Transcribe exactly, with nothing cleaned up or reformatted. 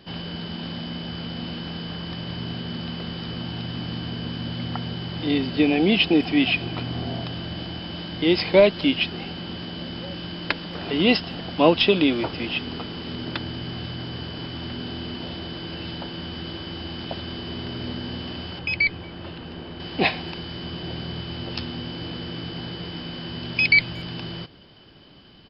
Есть динамичный твичинг, есть хаотичный, а есть молчаливый твичинг.